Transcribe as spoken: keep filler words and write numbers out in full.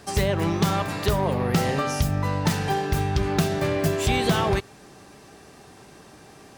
Settle my Doris. She's always